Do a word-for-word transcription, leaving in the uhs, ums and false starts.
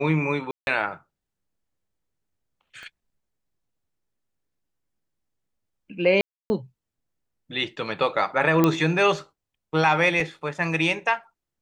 Muy, muy buena. Lee tú. Listo, me toca. La revolución de los claveles fue sangrienta.